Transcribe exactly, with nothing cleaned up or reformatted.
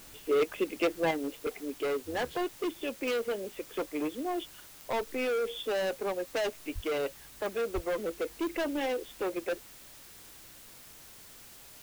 εξειδικευμένες τεχνικές δυνατότητες, οι οποίες είναι εξοπλισμός, ο οποίος προμηθεύτηκε, τον οποίο τον προμηθευτήκαμε στο